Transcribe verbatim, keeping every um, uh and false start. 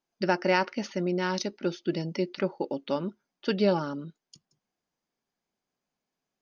Dva krátké semináře pro studenty trochu o tom, co dělám.